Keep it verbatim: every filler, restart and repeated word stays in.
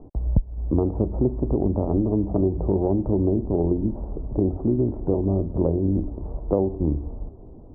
Man verpflichtete unter anderem von den Toronto Maple Leafs den Flügelstürmer Blaine Stoughton.